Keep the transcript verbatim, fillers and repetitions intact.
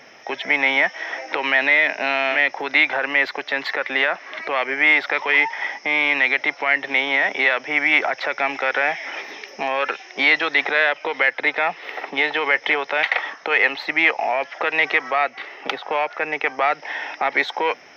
कुछ भी नहीं है। तो मैंने आ, मैं खुद ही घर में इसको चेंज कर लिया। तो अभी भी इसका कोई नेगेटिव पॉइंट नहीं है, ये अभी भी अच्छा काम कर रहा है। और ये जो दिख रहा है आपको बैटरी का, ये जो बैटरी होता है, तो एम सी बी ऑफ करने के बाद, इसको ऑफ करने के बाद आप इसको